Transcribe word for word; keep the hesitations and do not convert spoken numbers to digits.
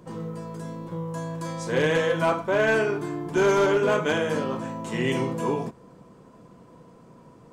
C'est l'appel de la mer qui nous tourne.